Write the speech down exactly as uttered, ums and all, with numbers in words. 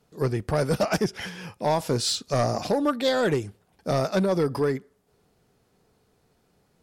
or the privatized office. Uh, Homer Garrity, uh, another great